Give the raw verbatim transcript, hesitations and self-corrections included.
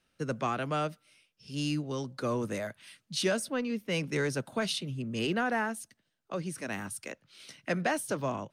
to the bottom of, he will go there. Just when you think there is a question he may not ask, oh, he's going to ask it. And best of all,